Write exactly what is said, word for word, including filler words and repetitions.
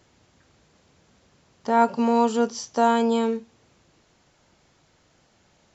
так может станем